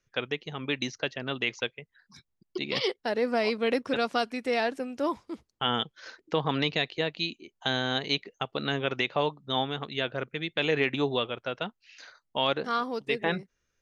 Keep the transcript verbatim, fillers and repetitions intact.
कर दे कि हम भी डिश का चैनल देख सके, ठीक है। अरे भाई बड़े खुराफाती थे यार तुम तो। हाँ, तो हमने क्या किया कि एक अपन अगर देखा हो गांव में या घर पे भी पहले रेडियो हुआ करता था, और हाँ होते देखा थे।